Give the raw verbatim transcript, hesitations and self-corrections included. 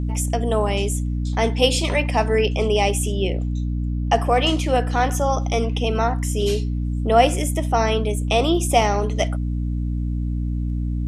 of noise on patient recovery in the I C U. According to a consult in Camoxie, noise is defined as any sound that